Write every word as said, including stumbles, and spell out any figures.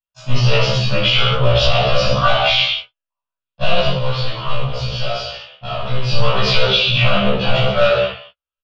These days is to make sure the website doesn't crash. That is, of course, an incredible success. Uh, we did some more research to try and get in touch with her.